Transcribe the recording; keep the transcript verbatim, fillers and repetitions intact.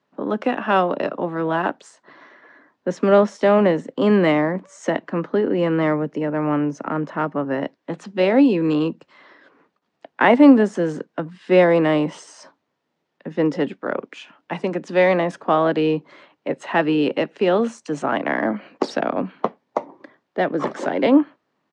But look at how it overlaps. This middle stone is in there, it's set completely in there with the other ones on top of it. It's very unique. I think this is a very nice vintage brooch. I think it's very nice quality. It's heavy. It feels designer. So that was exciting.